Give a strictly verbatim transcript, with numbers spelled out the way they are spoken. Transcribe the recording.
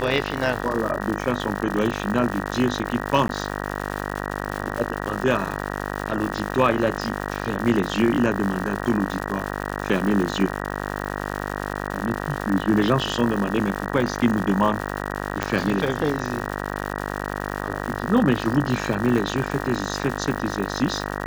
plaidoyer final. Voilà, de faire son plaidoyer final, de dire ce qu'il pense. Il a demandé à, à l'auditoire, il a dit fermez les yeux, il a demandé à tout l'auditoire fermez les yeux. Fermez tous les yeux. Les gens se sont demandé mais pourquoi est-ce qu'il nous demande de fermer les yeux? Les yeux. Alors, il dit non mais je vous dis fermez les yeux, faites, faites cet exercice